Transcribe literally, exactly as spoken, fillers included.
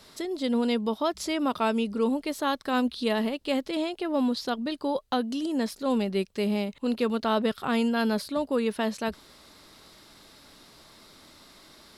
जिन जिन्होंने बहुत से मकामी ग्रोहों के साथ काम किया है कहते हैं कि वो मुस्तकबिल को अगली नस्लों में देखते हैं। उनके मुताबिक आइंदा नस्लों को ये फैसला